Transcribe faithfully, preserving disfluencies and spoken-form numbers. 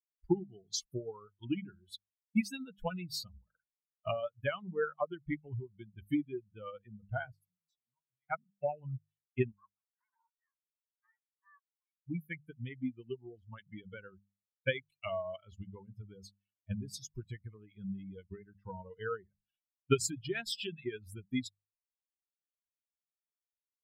approvals for leaders, he's in the twenties somewhere, uh, down where other people who have been defeated uh, in the past haven't fallen in love. We think that maybe the Liberals might be a better take uh, as we go into this, and this is particularly in the uh, Greater Toronto area. The suggestion is that these